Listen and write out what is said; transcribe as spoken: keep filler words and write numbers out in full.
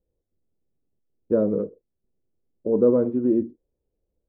Yani o da bence bir